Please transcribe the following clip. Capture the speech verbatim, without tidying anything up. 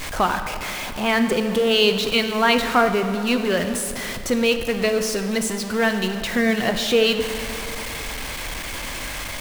clock and engage in light-hearted jubilance to make the ghost of Missus Grundy turn a shade